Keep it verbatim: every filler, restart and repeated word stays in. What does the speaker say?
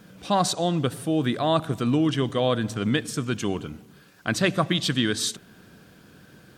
Pass on before the ark of the Lord your God into the midst of the Jordan, and take up each of you a stone